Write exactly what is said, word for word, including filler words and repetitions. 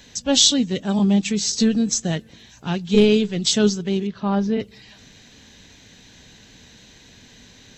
especially the elementary students that uh, gave and chose the baby closet.